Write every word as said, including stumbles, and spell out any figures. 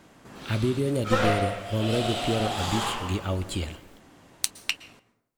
Abiriyo nyadiboro romre gi piero abich gi auchiel.